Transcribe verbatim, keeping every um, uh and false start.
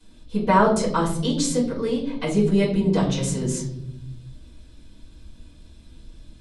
He bowed to us each separately as if we had been duchesses.